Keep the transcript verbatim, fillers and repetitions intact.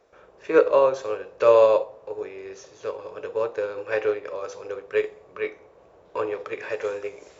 Fuel oils on the top, oil is not on the bottom, hydraulic oils on the brake brake on your brake hydraulic